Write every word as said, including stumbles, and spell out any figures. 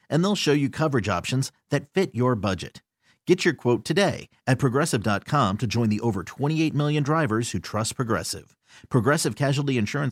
and they'll show you coverage options that fit your budget. Get your quote today at Progressive dot com to join the over twenty-eight million drivers who trust Progressive. Progressive Casualty Insurance